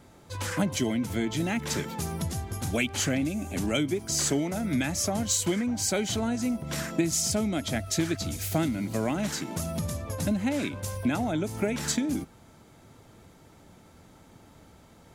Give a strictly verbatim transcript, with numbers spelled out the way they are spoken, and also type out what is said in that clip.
I joined Virgin Active. Weight training, aerobics, sauna, massage, swimming, socializing. There's so much activity, fun and variety. And hey, now I look great too.